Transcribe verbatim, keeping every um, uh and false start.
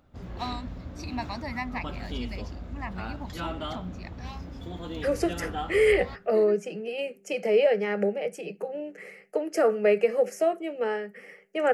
Ờ, chị mà có thời gian rảnh ở trên đấy chị cũng làm mấy cái hộp sốt chồng chị ạ. Hộp sốt chồng. Ừ, chị nghĩ chị thấy ở nhà bố mẹ chị cũng cũng trồng mấy cái hộp xốp nhưng mà nhưng mà